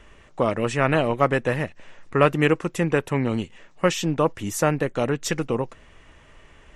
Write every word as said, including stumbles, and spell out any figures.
러시아 내 억압에 대해 블라디미르 푸틴 대통령이 훨씬 더 비싼 대가를 치르도록